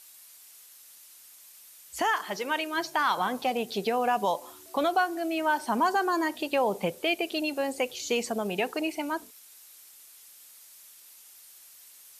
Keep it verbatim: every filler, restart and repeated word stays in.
さあ始まりましたワンキャリ企業ラボ。この番組は様々な企業を徹底的に分析し、その魅力に迫って